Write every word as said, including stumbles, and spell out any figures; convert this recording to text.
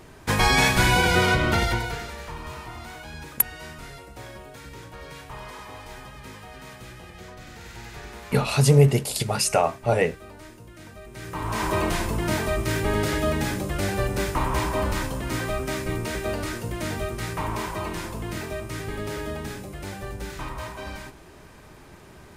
いや、初めて聞きました。はい。